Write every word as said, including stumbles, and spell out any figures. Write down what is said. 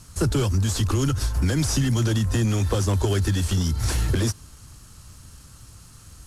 du cyclone, même si les modalités n'ont pas encore été définies. Les